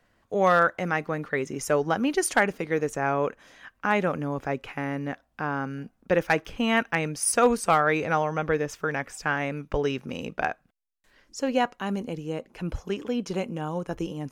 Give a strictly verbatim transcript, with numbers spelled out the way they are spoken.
Or am I going crazy? So let me just try to figure this out. I don't know if I can, um, but if I can't, I am so sorry, and I'll remember this for next time, believe me. But so, yep, I'm an idiot. Completely didn't know that the answer